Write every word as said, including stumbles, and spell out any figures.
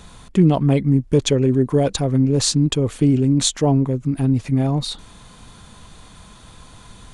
Do not make me bitterly regret having listened to a feeling stronger than anything else.